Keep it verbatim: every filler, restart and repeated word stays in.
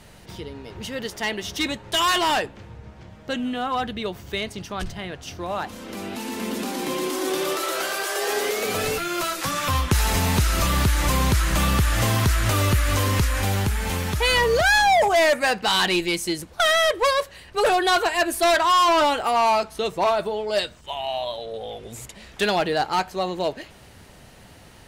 Kidding me. We should have just tamed a stupid Dilo! But no, I had to be all fancy and try and tame a Tri. Hello everybody, this is Wild Wolf. We're going to another episode on Ark Survival Evolved. Don't know why I do that, Ark Survival Evolved.